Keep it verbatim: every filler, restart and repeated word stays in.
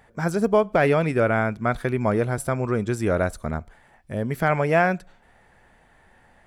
حضرت باب بیانی دارند، من خیلی مایل هستم اون رو اینجا زیارت کنم. میفرمایند